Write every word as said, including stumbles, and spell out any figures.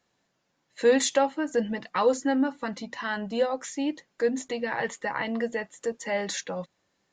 Füllstoffe sind mit Ausnahme von Titandioxid günstiger als der eingesetzte Zellstoff.